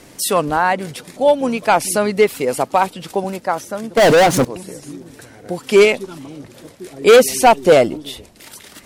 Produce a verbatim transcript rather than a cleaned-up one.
Dicionário de comunicação e defesa. A parte de comunicação interessa a vocês, porque esse satélite